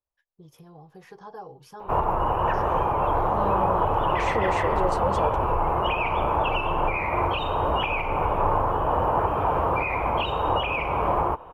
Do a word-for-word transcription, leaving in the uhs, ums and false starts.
以前王菲是她的偶像嘛，对我来说。嗯，是是，就从小就